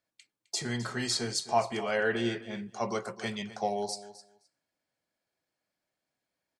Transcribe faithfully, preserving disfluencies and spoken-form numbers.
to increase his popularity in public opinion polls.